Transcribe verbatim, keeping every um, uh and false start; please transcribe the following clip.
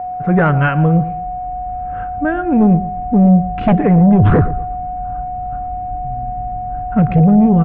สักอย่างอะมึงแม่งมึงมึงคิดเองมึงอยู่หัดคิดมึงอยู่